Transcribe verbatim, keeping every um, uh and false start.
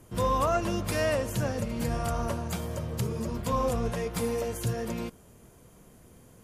बोलू केसरिया, तू बोल केसरिया।